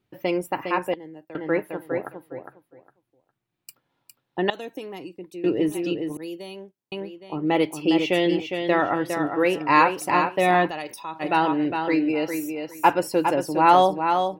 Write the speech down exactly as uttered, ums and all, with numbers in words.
the things that things happen and that they're grateful for. for. Another thing that you could do is do deep is breathing, breathing or, meditation. or meditation. There are there some are great some apps, apps out there that I talked about in previous, previous episodes, episodes as well. As well.